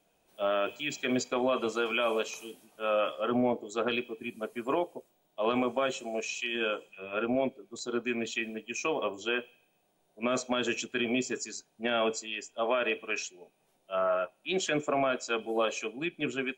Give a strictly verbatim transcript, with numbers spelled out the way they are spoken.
Київська міська влада заявляла, що для ремонту взагалі потрібно півроку, але ми бачимо, що ремонт до середини ще й не дійшов, а вже у нас майже чотири місяці з дня цієї аварії пройшло. Інша інформація була, що в липні вже від